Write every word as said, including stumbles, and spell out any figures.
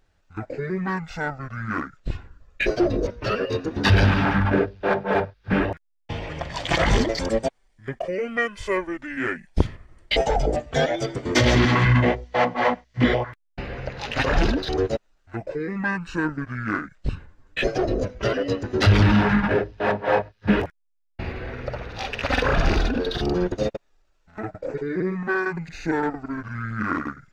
The Coleman seventy-eight. The Coleman seventy-eight. The Coleman seventy-eight. The Coleman seventy-eight.